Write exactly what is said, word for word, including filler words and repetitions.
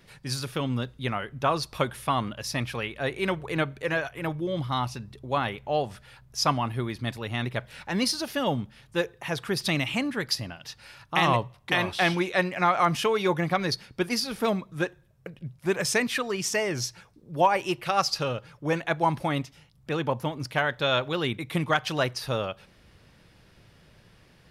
This is a film that, you know, does poke fun, essentially, uh, in a in a in a in a warm-hearted way of someone who is mentally handicapped. And this is a film that has Christina Hendricks in it. And, oh gosh! And, and we and, and I'm sure you're going to come to this, but this is a film that that essentially says why it cast her when at one point Billy Bob Thornton's character Willie congratulates her.